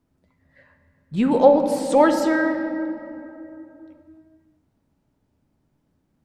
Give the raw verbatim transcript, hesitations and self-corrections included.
You old sorcerer!